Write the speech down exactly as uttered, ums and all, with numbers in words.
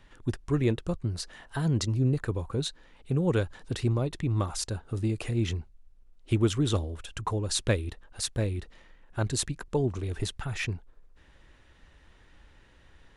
with brilliant buttons and new knickerbockers, in order that he might be master of the occasion. He was resolved to call a spade a spade, and to speak boldly of his passion.